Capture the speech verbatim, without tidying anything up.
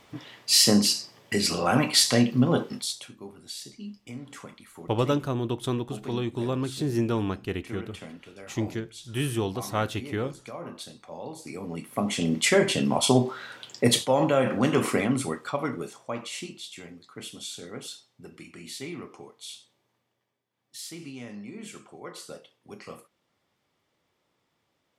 since Islamic State militants took over the city in twenty fourteen. Babadan kalma doksan dokuz Polo'yu kullanmak için zinde olmak gerekiyordu. Çünkü düz yolda sağa çekiyor. Its bombed-out window frames were covered with white sheets during the Christmas service, the B B C reports. C B N News reports that Wycliffe